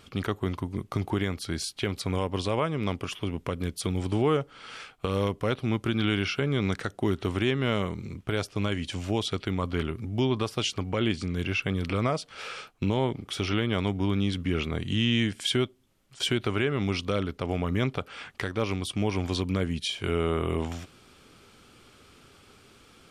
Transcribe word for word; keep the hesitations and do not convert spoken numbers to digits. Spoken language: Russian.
никакой конкуренции с тем ценообразованием, нам пришлось бы поднять цену вдвое, поэтому мы приняли решение на какое-то время приостановить ввоз этой модели. Было достаточно болезненное решение для нас, но, к сожалению, оно было неизбежно. И все это Все это время мы ждали того момента, когда же мы сможем возобновить